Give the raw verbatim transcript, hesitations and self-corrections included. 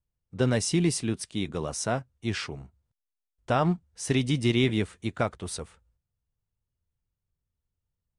Доносились людские голоса и шум. Там, среди деревьев и кактусов,